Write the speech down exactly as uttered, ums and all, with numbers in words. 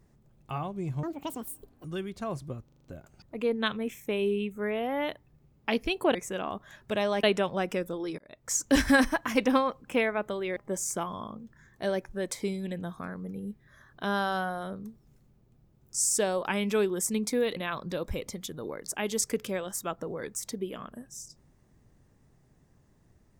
I'll be home, home for Christmas. Libby, tell us about that. Again, not my favorite. I think what makes it all, but I like I don't like are the lyrics. I don't care about the lyric, the song. I like the tune and the harmony. Um, so I enjoy listening to it and out and don't pay attention to the words. I just could care less about the words, to be honest.